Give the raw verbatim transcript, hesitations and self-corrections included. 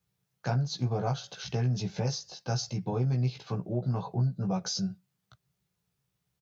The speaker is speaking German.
Ganz überrascht stellen sie fest, dass die Bäume nicht von oben nach unten wachsen.